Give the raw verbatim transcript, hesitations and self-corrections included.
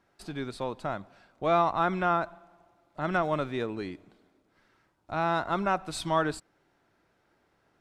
to do this all the time. Well, I'm not, I'm not one of the elite. Uh, I'm not the smartest.